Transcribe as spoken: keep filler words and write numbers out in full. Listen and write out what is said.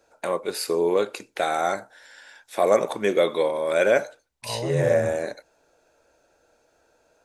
É uma pessoa que tá falando comigo agora, que Olha, é